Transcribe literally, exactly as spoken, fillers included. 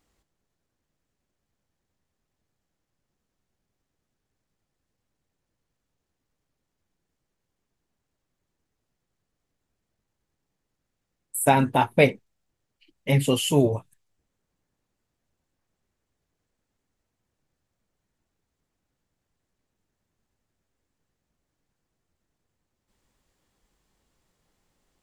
Santa Fe, en Sosúa.